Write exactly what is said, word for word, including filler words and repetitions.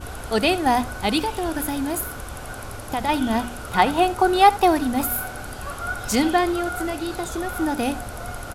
お電話ありがとうございます。ただいま大変混み合っております。順番におつなぎいたしますので